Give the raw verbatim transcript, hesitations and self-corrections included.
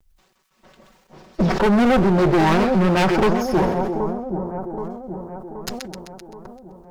Il pomelo di Medea non ha frizione.